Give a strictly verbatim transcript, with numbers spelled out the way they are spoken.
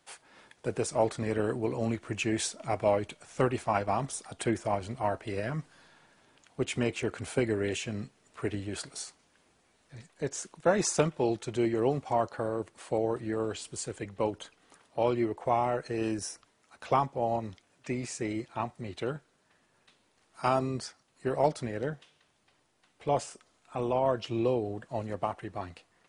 that this alternator will only produce about thirty-five amps at two thousand R P M, which makes your configuration pretty useless. It's very simple to do your own power curve for your specific boat. All you require is a clamp-on D C amp meter and your alternator plus a large load on your battery bank.